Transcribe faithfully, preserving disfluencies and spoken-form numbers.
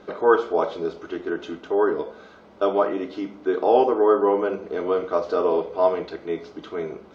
Of course, watching this particular tutorial, I want you to keep the, all the Roy Roman and William Costello palming techniques between